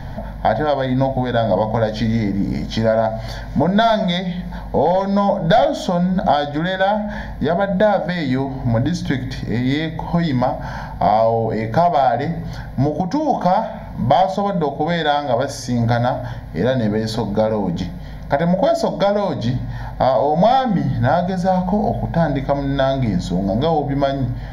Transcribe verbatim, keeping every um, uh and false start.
ate babalina okubeera nga bakola kiri eri ekirala. Munnange ono Dalson Ajulera yabadde aveeyo mu district ey'e Hoima awo e Kabale, mu kutuuka basobodde okubeera nga basisinkana era ne beesogga loogi. Kati mu kwesogga loogi omwami n'agezaako okutandika munnange ensonga nga obimanyi